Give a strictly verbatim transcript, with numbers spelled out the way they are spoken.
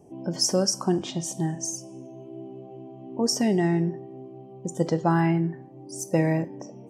of Source Consciousness, also known as the Divine Spirit